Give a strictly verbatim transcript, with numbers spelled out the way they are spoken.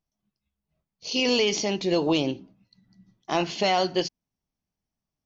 He listened to the wind, and felt the